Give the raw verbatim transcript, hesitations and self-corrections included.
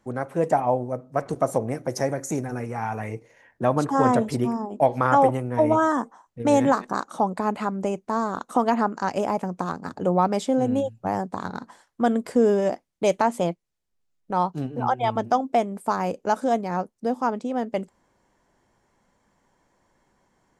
คุณนะเพื่อจะเอาวัตถุประสงค์เนี้ยไปใช้วัคซีนอะไรยาอะไร แล้วมันใช่ควรจะพิจิใช่ตรออกมาเอาเป็นยังเพไงราะว่าใช่เมไหมนหลักอะของการทำ Data ของการทำอ่า เอ ไอ ต่างๆอะหรือว่า Machine อืม Learning อะไรต่างๆอะมันคือ Data Set เนาะอืมแล้อืวอัมนอืเนี้ยมมันต้องเป็นไฟล์แล้วคืออันเนี้ยด้วยความที่มันเป็น